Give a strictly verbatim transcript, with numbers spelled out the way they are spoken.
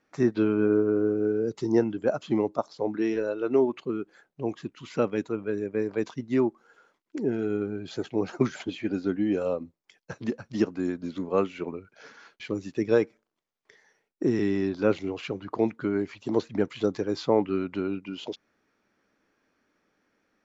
de athénienne ne devait absolument pas ressembler à la nôtre, donc c'est, tout ça va être, va, va, va être idiot. Euh, c'est à ce moment-là où je me suis résolu à, à lire des, des ouvrages sur, le, sur la cité grecque. Et là, je me suis rendu compte qu'effectivement, c'est bien plus intéressant de, de, de s'en